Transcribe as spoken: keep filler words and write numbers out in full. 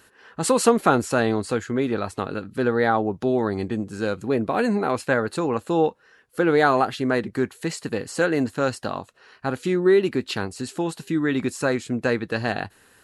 I saw some fans saying on social media last night that Villarreal were boring and didn't deserve the win, but I didn't think that was fair at all. I thought Villarreal actually made a good fist of it, certainly in the first half. Had a few really good chances, forced a few really good saves from David De Gea.